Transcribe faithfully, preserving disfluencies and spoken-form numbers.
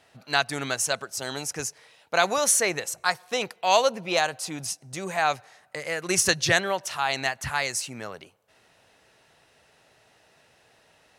not doing them as separate sermons. Because, but I will say this. I think all of the Beatitudes do have at least a general tie, and that tie is humility.